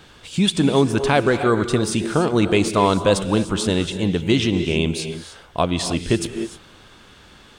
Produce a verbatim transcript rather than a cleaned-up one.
Houston owns the tiebreaker over Tennessee currently based on best win percentage in division games. Obviously, Pittsburgh.